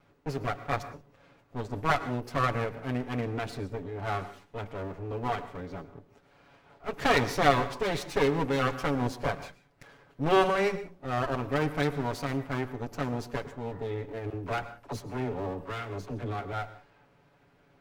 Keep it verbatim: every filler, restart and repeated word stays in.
is a black pastel. Of course, the black will tidy up any, any meshes that you have left over from the white, for example. Okay, so stage two will be our tonal sketch. Normally, uh, on a grey paper or sandpaper, the tonal sketch will be in black, possibly, or brown, or something like that.